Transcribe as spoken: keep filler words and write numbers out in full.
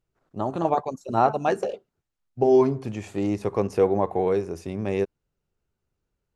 Não que não vai acontecer nada, mas é muito difícil acontecer alguma coisa assim mesmo.